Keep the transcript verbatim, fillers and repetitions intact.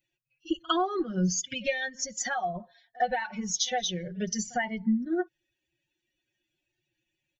He almost began to tell about his treasure, but decided not